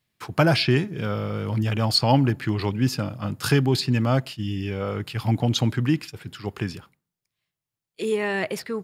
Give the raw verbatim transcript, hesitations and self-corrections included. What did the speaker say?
Il ne faut pas lâcher. Euh, on y allait ensemble. Et puis aujourd'hui, c'est un, un très beau cinéma qui, euh, qui rencontre son public. Ça fait toujours plaisir. Et euh, est-ce que vous